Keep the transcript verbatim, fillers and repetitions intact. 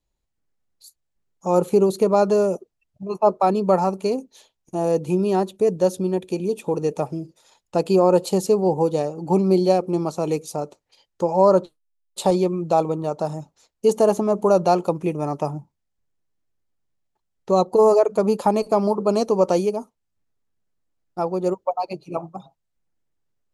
और फिर उसके बाद थोड़ा सा पानी बढ़ा के अ, धीमी आंच पे दस मिनट के लिए छोड़ देता हूँ, ताकि और अच्छे से वो हो जाए, घुल मिल जाए अपने मसाले के साथ। तो और अच्छा ये दाल बन जाता है। इस तरह से मैं पूरा दाल कंप्लीट बनाता हूँ। तो आपको अगर कभी खाने का मूड बने तो बताइएगा, आपको जरूर बना के खिलाऊंगा।